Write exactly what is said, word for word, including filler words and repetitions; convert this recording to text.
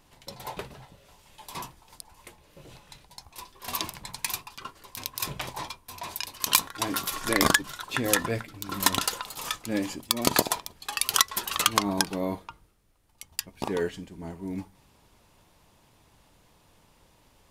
And place the chair back in the place it was. Now I'll go upstairs into my room.